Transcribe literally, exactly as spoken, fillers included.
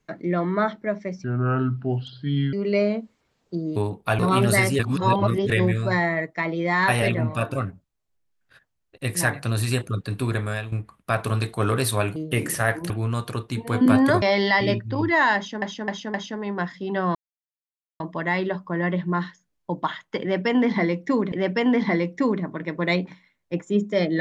lo más profesional posible y o algo, no y no sé si algún, algún gremio super calidad, hay pero algún patrón. Exacto, claro. No sé si de pronto en tu gremio hay algún patrón de colores o algo. Y, exacto, algún otro tipo de patrón. No, en la lectura yo, yo, yo, yo me imagino por ahí los colores más o pastel, depende de la lectura, depende de la lectura, porque por ahí existe